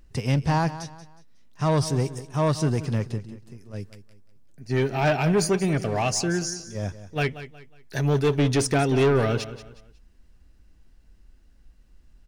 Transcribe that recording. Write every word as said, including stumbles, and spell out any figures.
to Impact. How else are they? How else are they connected? Like, dude, I, I'm just looking at the rosters. Yeah. Like, M L W just got Lio Rush.